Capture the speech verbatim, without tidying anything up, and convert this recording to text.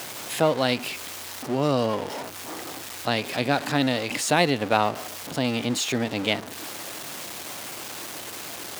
felt like, whoa, like I got kind of excited about playing an instrument again.